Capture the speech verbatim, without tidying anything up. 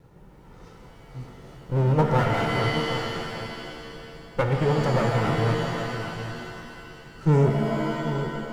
มึงเมื่อก่อนแต่ไม่คิดว่ามันจะไวขนาดนี้คือ